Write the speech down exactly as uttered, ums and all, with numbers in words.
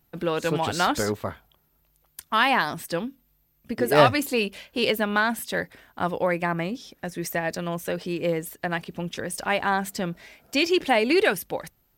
blood Such and whatnot. A spoofer. I asked him, because yeah. obviously he is a master of origami, as we've said, and also he is an acupuncturist. I asked him, did he play Ludo sports?